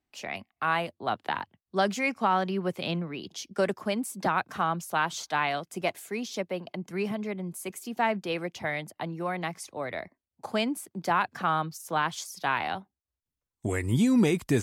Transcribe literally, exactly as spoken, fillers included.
sharing. I love that. Luxury quality within reach. Go to quince.com slash style to get free shipping and three sixty-five day returns on your next order. Quince.com slash style. When you make decisions